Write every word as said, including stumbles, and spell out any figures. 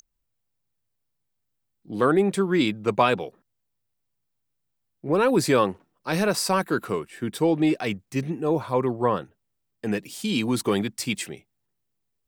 Learning to read the Bible. When I was young, I had a soccer coach who told me I didn't know how to run and that he was going to teach me.